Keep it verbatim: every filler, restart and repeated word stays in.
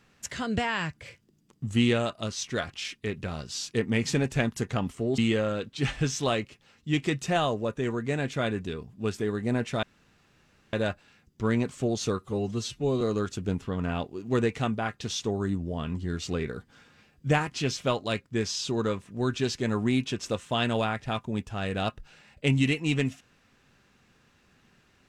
come back via a stretch. It does. It makes an attempt to come full via just like you could tell what they were going to try to do was they were going to try to bring it full circle. The spoiler alerts have been thrown out where they come back to story one years later. That just felt like this sort of, we're just going to reach. It's the final act. How can we tie it up? And you didn't even